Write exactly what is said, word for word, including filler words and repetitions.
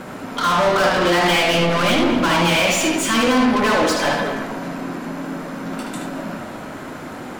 Abokatu lana egin nuen, baina ez zitzaidan gura gustatu.